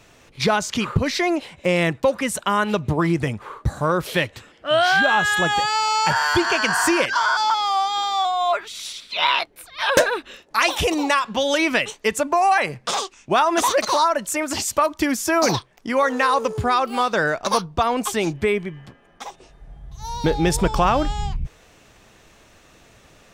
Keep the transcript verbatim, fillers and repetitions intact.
Just keep pushing and focus on the breathing. Perfect. Just like that. I think I can see it. Oh, shit. I cannot believe it. It's a boy. Well, Miss McCloud, it seems I spoke too soon. You are now the proud mother of a bouncing baby. M- Miss McCloud?